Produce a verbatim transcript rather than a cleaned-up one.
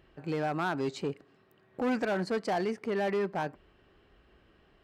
લેવામાં આવ્યો છે। કુલ ત્રણસો ચાલીસ ખેલાડીઓએ ભાગ